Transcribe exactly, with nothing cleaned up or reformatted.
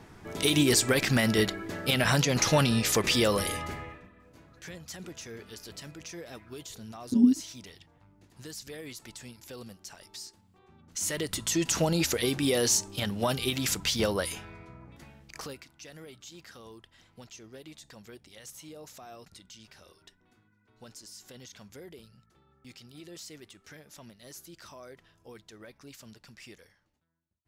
eighty is recommended, and one hundred twenty for P L A. Print temperature is the temperature at which the nozzle is heated. This varies between filament types. Set it to two twenty for A B S and one eighty for P L A. Click Generate G-code once you're ready to convert the S T L file to G-code. Once it's finished converting, you can either save it to print from an S D card or directly from the computer.